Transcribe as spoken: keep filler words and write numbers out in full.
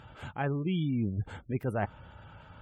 I leave because I